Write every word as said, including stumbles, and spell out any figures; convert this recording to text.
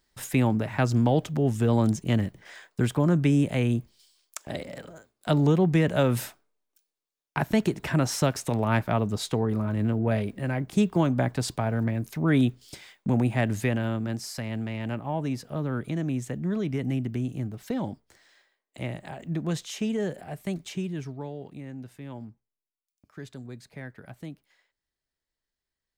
film that has multiple villains in it, there's going to be a, a a little bit of, I think it kind of sucks the life out of the storyline in a way. And I keep going back to Spider-Man three when we had Venom and Sandman and all these other enemies that really didn't need to be in the film. And it was Cheetah, I think Cheetah's role in the film, Kristen Wiig's character, I think